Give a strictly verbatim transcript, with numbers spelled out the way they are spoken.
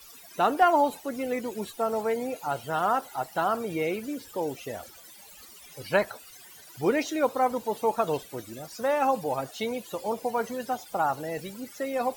Tam dal Hospodin lidu ustanovení a řád a tam jej vyzkoušel. Řekl, budeš-li opravdu poslouchat Hospodina, svého Boha, činit, co on považuje za správné, řídit se jeho